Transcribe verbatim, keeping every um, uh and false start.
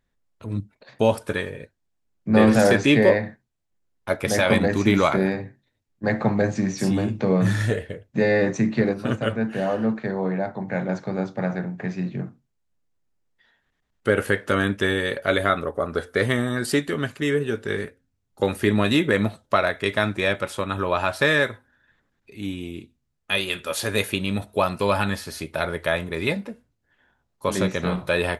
un postre de No, ese sabes tipo que a que se me aventure y lo haga. convenciste, me convenciste un Sí. montón. De, si quieres más tarde te hablo que voy a ir a comprar las cosas para hacer un quesillo. Perfectamente, Alejandro. Cuando estés en el sitio me escribes, yo te confirmo allí, vemos para qué cantidad de personas lo vas a hacer y ahí entonces definimos cuánto vas a necesitar de cada ingrediente, cosa que no te Listo. hayas